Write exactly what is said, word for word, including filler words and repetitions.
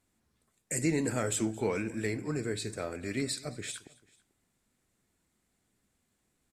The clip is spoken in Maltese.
Qegħdin inħarsu wkoll lejn università li rieqsa biex tkun.